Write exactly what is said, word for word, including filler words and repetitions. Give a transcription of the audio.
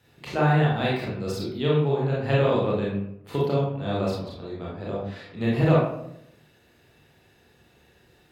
kleine Icon, das du irgendwo in den Header oder den Footer, naja, lassen wir es mal lieber im Header, in den Header